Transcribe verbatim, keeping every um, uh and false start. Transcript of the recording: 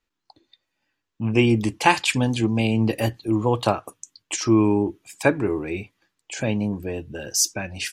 The detachment remained at Rota through February, training with the Spanish